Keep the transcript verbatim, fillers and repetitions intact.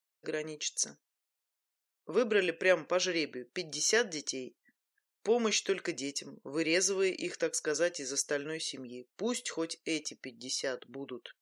ограничиться. Выбрали прямо по жребию пятьдесят детей. Помощь только детям, вырезывая их, так сказать, из остальной семьи. Пусть хоть эти пятьдесят будут